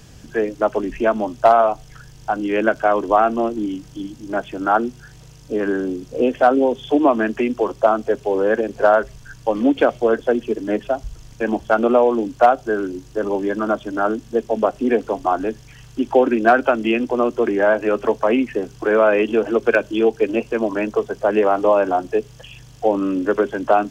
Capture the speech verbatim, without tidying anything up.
de la policía montada a nivel acá urbano y, y, y nacional. El, es algo sumamente importante poder entrar con mucha fuerza y firmeza, demostrando la voluntad del, del gobierno nacional de combatir estos males y coordinar también con autoridades de otros países. Prueba de ello es el operativo que en este momento se está llevando adelante con representantes